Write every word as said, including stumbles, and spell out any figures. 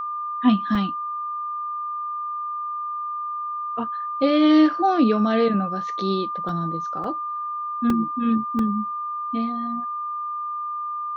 はいはい。あ、えー、本読まれるのが好きとかなんですか？うんうんうん。えー、